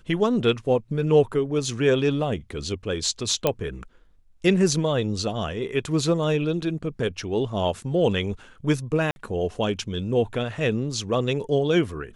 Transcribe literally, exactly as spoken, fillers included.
He wondered what Minorca was really like as a place to stop in. In his mind's eye it was an island in perpetual half-mourning, with black or white Minorca hens running all over it.